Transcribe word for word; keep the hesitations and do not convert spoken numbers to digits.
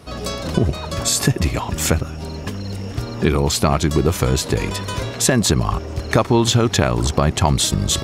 Oh, steady, old fella. It all started with a first date. Sensimart, Couples Hotels by Thompson's.